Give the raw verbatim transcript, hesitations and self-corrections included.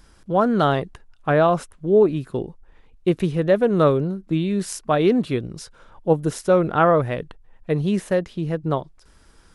One night I asked War Eagle if he had ever known the use by Indians of the stone arrowhead, and he said he had not.